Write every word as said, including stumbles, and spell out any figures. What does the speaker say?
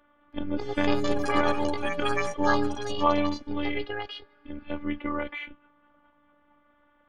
In the center, travel in a violently direction, in every direction.